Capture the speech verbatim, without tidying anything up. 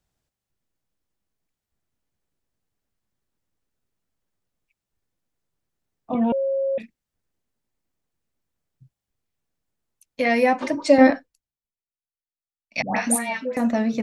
Onu ya yaptıkça ya sen yapacaksın tabii ki